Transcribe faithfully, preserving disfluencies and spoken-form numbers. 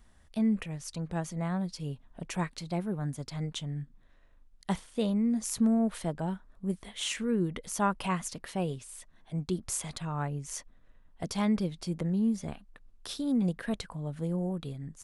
interesting personality attracted everyone's attention. A thin, small figure with a shrewd, sarcastic face and deep-set eyes, attentive to the music, keenly critical of the audience.